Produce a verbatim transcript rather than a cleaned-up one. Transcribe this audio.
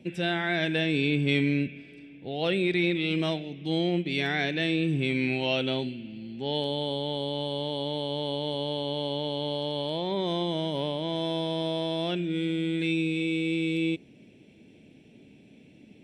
عليهم غير المغضوب عليهم ولا الضالين.